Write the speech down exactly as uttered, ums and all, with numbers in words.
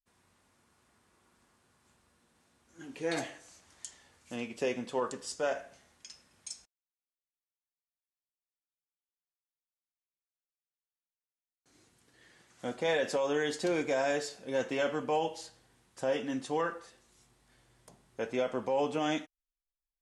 Okay, then you can take and torque it to spec. Okay, that's all there is to it, guys. I got the upper bolts tightened and torqued. Got the upper ball joint